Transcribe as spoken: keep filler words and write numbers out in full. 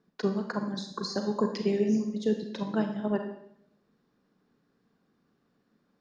tutubaka amazu gusa ahubwo turebe n'uburyo dutunganya aho abaturage